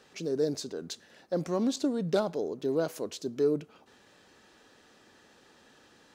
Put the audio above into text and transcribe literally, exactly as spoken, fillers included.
incident and promised to redouble their efforts to build